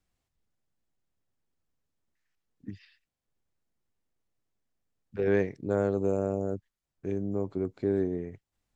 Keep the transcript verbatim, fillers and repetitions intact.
Bebé, la verdad, eh, no creo que